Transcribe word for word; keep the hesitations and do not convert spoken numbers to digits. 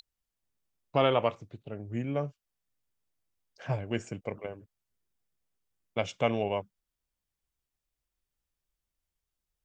Qual è la parte più tranquilla? Eh, questo è il problema. La città nuova.